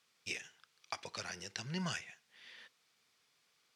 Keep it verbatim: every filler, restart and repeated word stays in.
є, а покарання там немає.